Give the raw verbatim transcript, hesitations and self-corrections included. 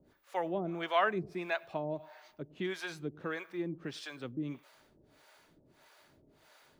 For one, we've already seen that Paul accuses the Corinthian Christians of being